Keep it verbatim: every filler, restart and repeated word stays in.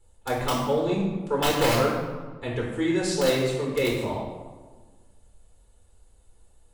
I come only for my daughter and to free the slaves from Gathol.